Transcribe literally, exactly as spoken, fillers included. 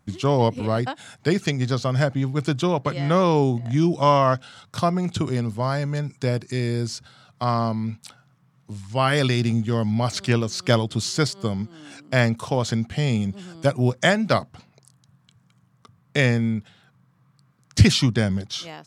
the job, yeah. right? They think you're just unhappy with the job. But yeah. no, yeah. you are coming to an environment that is um, violating your musculoskeletal system mm-hmm. and causing pain mm-hmm. that will end up in tissue damage. Yes.